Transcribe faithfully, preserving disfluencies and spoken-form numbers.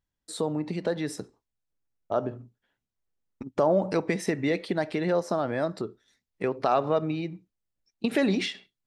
pessoa muito irritadiça, sabe? Então eu percebia que naquele relacionamento eu tava me infeliz,